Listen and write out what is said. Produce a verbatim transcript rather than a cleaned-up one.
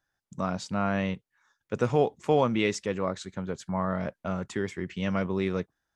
last night. But the whole full N B A schedule actually comes out tomorrow at uh, two or three p.m., I believe. Like